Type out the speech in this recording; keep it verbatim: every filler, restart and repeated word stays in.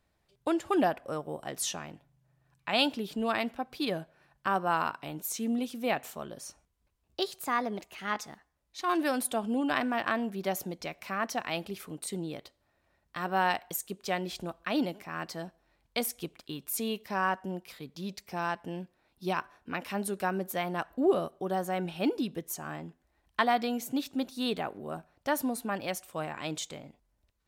Und hundert Euro als Schein. Eigentlich nur ein Papier, aber ein ziemlich wertvolles. Ich zahle mit Karte. Schauen wir uns doch nun einmal an, wie das mit der Karte eigentlich funktioniert. Aber es gibt ja nicht nur eine Karte. Es gibt E C-Karten, Kreditkarten. Ja, man kann sogar mit seiner Uhr oder seinem Handy bezahlen. Allerdings nicht mit jeder Uhr. Das muss man erst vorher einstellen.